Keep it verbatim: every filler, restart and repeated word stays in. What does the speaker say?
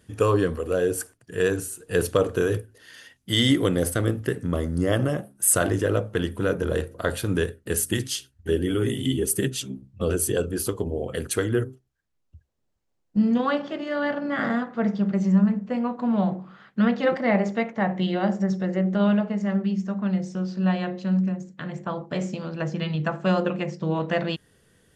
Y todo bien, ¿verdad? Es, es, es parte de... Y honestamente, mañana sale ya la película de live action de Stitch, de Lilo y Stitch. No sé si has visto como el trailer. No he querido ver nada porque precisamente tengo como, no me quiero crear expectativas después de todo lo que se han visto con estos live actions que han estado pésimos. La Sirenita fue otro que estuvo terrible.